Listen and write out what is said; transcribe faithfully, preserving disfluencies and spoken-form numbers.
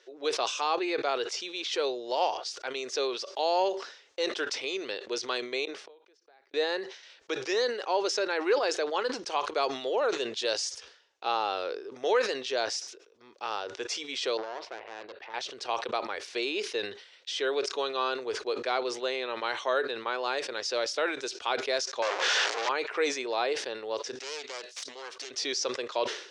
with a hobby about a T V show, Lost. I mean, so it was all entertainment was my main focus back then. But then all of a sudden I realized I wanted to talk about more than just uh, more than just uh, the T V show Lost. I had a passion to talk about my faith and share what's going on with what God was laying on my heart and in my life. And I so I started this podcast called My Crazy Life. And well, today that's morphed into something called